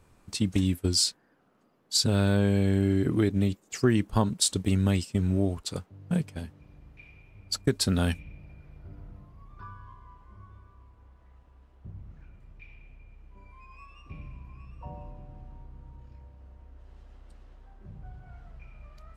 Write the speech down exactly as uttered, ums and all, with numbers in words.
beavers. So we'd need three pumps to be making water. Okay. It's good to know.